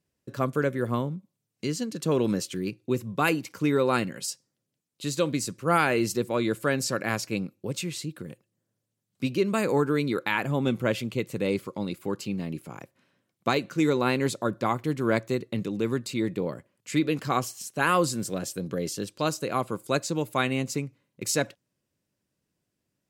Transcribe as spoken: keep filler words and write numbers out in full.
The comfort of your home isn't a total mystery with Byte clear aligners. Just don't be surprised if all your friends start asking, what's your secret? Begin by ordering your at-home impression kit today for only fourteen ninety-five dollars. Byte clear aligners are doctor-directed and delivered to your door. Treatment costs thousands less than braces, plus they offer flexible financing, except